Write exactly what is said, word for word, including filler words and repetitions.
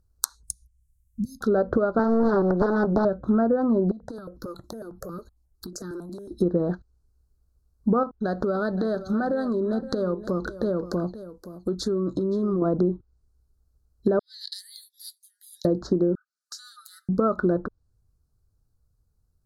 Nyig latwok angwen gin adek ma rangigi te opok te opok kicanogi i reck bok latwok adek ma rangine te opok te opok ocung inyim wadi lawala aryo ma gulu lacido tye inget bok latwok